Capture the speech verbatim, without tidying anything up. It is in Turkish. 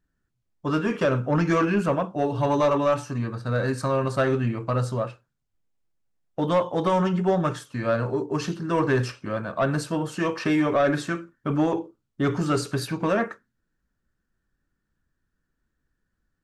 O da diyor ki yani onu gördüğün zaman o havalı arabalar sürüyor mesela. İnsanlar ona saygı duyuyor. Parası var. O da o da onun gibi olmak istiyor. Yani o, o şekilde ortaya çıkıyor. Yani annesi babası yok, şeyi yok, ailesi yok. Ve bu Yakuza spesifik olarak